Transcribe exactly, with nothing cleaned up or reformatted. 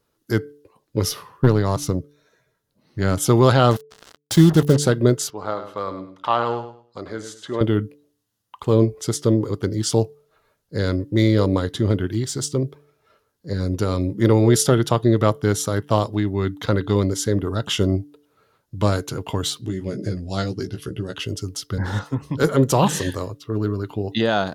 it was really awesome. Yeah, so we'll have two different segments. We'll have um, Kyle on his two hundred clone system with an E S O L, and me on my two hundred E system. And, um, you know, when we started talking about this, I thought we would kind of go in the same direction. But, of course, we went in wildly different directions. It's been, it's awesome, though. It's really, really cool. Yeah.